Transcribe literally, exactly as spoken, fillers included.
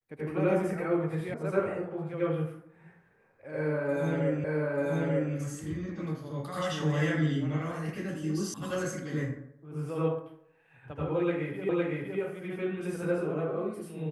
كتكون لازم قوي تشي بزاف يحبوا فيها وجف. انا من انا من آه، الممثلين اللي انت ما تتوقعش هو هيعمل ايه مره واحده كده تلاقيه وسط خلص الكلام. بالظبط. طب اقول لك ايه، في اقول لك ايه في في فيلم لسه نازل قريب قوي اسمه